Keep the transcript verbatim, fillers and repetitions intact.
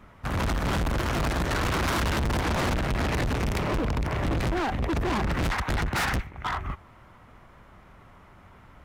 What's that? What's that?